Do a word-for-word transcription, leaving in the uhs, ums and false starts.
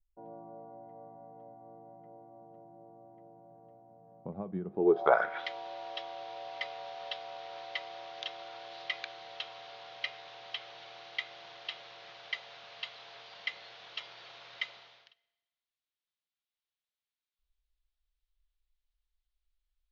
Well, how beautiful was that?